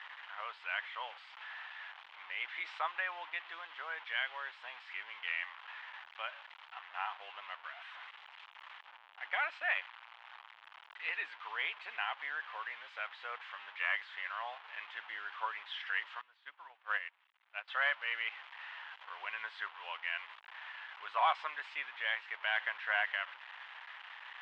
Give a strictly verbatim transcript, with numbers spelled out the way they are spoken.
host, Zach Schultz. Maybe someday we'll get to enjoy a Jaguars Thanksgiving game, but I'm not holding my breath. I gotta say, it is great to not be recording this episode from the Jags funeral and to be recording straight from the Super Bowl parade. That's right, baby. We're winning the Super Bowl again. It was awesome to see the Jags get back on track after